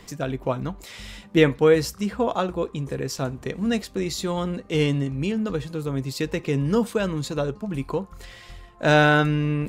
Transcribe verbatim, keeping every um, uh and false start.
y tal y cual, ¿no? Bien, pues dijo algo interesante. Una expedición en mil novecientos noventa y siete que no fue anunciada al público. Um,